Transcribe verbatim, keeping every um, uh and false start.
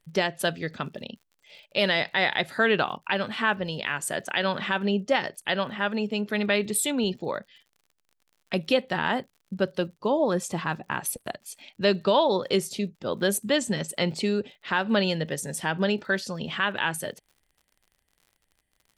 debts of your company. And I, I, I've heard it all. I don't have any assets. I don't have any debts. I don't have anything for anybody to sue me for. I get that. But the goal is to have assets. The goal is to build this business and to have money in the business, have money personally, have assets.